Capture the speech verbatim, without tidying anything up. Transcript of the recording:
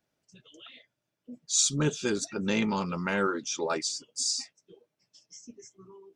Smith is the name on the marriage license.